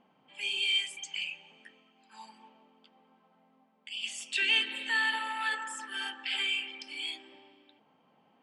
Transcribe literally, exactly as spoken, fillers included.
These streets that once were paved in